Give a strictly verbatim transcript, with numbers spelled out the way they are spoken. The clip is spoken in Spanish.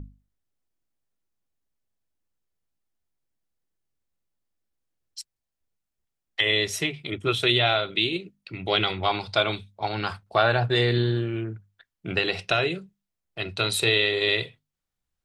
Eh, sí, incluso ya vi, bueno, vamos a estar un- a unas cuadras del, del estadio, entonces